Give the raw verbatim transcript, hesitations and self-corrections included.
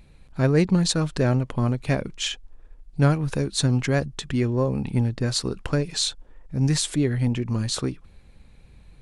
I laid myself down upon a couch, not without some dread to be alone in a desolate place, and this fear hindered my sleep.